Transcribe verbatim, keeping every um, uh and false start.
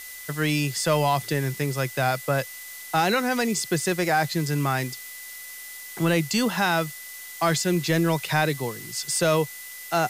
every so often and things like that. But I don't have any specific actions in mind. What I do have are some general categories. So uh,